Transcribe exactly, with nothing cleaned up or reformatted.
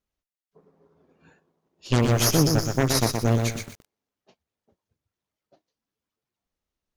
He understands the force of nature.